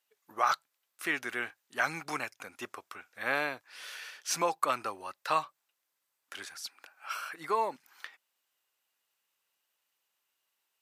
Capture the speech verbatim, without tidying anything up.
락필드를 양분했던 딥퍼플, 예, 스모크 on the water 들으셨습니다. 아, 이거